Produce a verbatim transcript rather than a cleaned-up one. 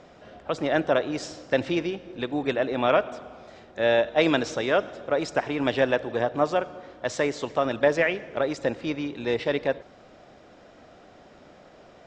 حسني أنت رئيس تنفيذي لجوجل الإمارات، أيمن الصياد رئيس تحرير مجلة وجهات نظر، السيد سلطان البازعي رئيس تنفيذي لشركة